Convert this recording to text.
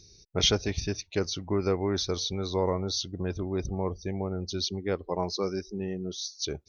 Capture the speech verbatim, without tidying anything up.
Maca tikti tekka-d seg udabu yessersen iẓuran-is segmi tuwi tmurt timmunin n tismga n Fransa di tniyen u settin.